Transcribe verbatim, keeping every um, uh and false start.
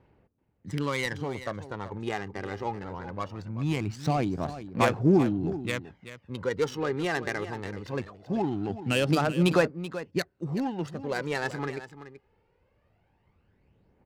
Silloin ei edes ollut tämmöistä niin mielenterveysongelmainen, vaan se oli se mielisairas tai hullu. Jep. Jep. Niin kuin, että jos sulla oli mielenterveysongelma, niin se oli hullu. No jos Ni, vähän... Niin kuin, et, niin kuin, et, ja hullusta tulee mieleen semmoinen...